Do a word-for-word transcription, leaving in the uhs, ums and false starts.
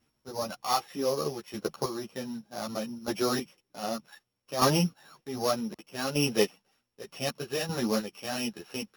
We won Osceola, which is a Puerto Rican uh, majority uh, county. We won the county that, that Tampa's in. We won the county that Saint